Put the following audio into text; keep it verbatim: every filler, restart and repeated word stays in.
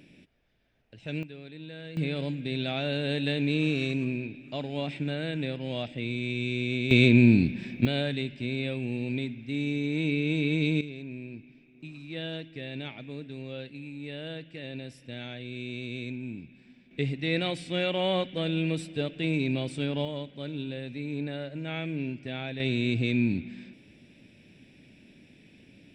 الحمد لله رب العالمين الرحمن الرحيم مالك يوم الدين إياك نعبد وإياك نستعين اهدنا الصراط المستقيم صراط الذين أنعمت عليهم